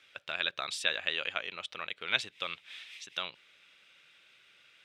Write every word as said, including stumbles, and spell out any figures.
opettaa heille tanssia ja he ei ole ihan innostunut, niin kyllä ne sitten on, sit on